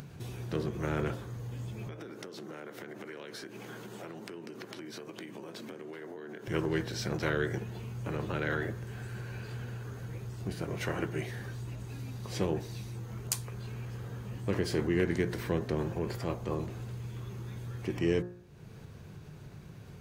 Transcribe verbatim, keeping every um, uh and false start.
Doesn't matter. Not that it doesn't matter if anybody likes it. I don't build it to please other people. That's a better way of wording it. The other way just sounds arrogant, and I'm not arrogant. At least I don't try to be. So, like I said, we got to get the front done, or the top done. Get the air